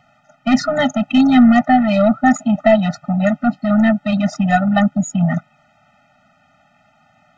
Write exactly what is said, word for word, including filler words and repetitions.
Es una pequeña mata de hojas y tallos cubiertos de una vellosidad blanquecina.